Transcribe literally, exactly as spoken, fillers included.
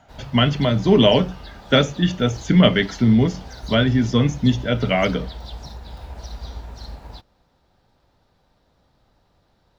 Manchmal so laut, dass ich das Zimmer wechseln muss, weil ich es sonst nicht ertrage.